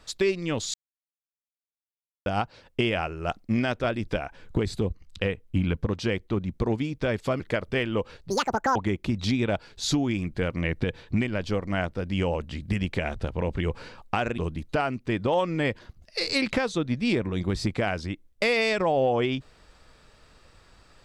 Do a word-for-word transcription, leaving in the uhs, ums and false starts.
sostegno e alla natalità. Questo è il progetto di Provita e Famiglia, il cartello di Jacopo Coghe che gira su internet nella giornata di oggi, dedicata proprio al ricordo di tante donne, è il caso di dirlo in questi casi, eroi